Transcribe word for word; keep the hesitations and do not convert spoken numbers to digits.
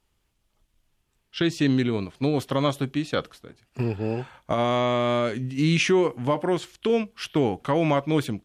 шесть-семь миллионов. Ну, страна сто пятьдесят, кстати. Угу. А, и еще вопрос в том, что кого мы относим